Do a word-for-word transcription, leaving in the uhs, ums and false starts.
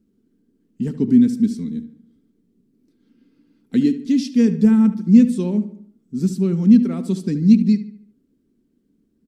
Jakoby nesmyslně. A je těžké dát něco ze svého nitra, co jste nikdy